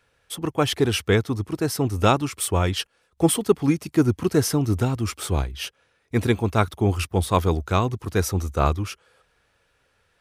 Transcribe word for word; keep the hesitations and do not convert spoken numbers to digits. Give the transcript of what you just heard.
sobre quaisquer aspecto de proteção de dados pessoais, consulta política de proteção de dados pessoais. Entre em contacto com o responsável local de proteção de dados